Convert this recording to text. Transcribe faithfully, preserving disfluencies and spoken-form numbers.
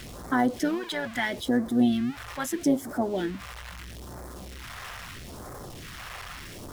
I told you that your dream was a difficult one.